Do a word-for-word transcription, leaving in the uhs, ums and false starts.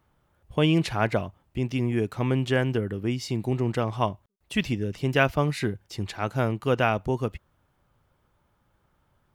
欢迎查找并订阅 Common Gender 的微信公众账号，具体的添加方式请查看各大播客平台。